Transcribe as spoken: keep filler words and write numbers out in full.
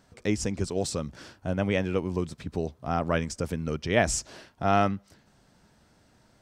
async is awesome. And then we ended up with loads of people uh, writing stuff in Node.js. Um,